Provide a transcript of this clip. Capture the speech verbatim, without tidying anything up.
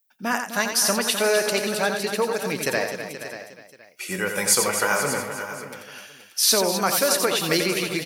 Matt, thanks so much for taking time to talk with me today. Peter, thanks so much for having me. So my first question, maybe if you could